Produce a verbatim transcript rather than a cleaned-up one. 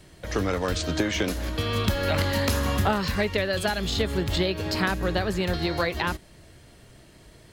Of our institution. Uh, right there, that's Adam Schiff with Jake Tapper. That was the interview right after.